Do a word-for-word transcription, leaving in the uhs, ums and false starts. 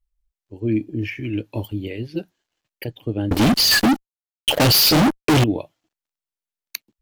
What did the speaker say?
Rue Jules Oriez, quatre-vingt-dix, trois cents Éloie